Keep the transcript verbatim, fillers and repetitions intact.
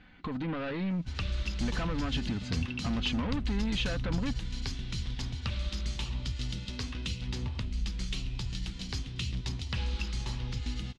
עובדים ארעיים לכמה זמן שתרצה. המשמעות היא שהתמריץ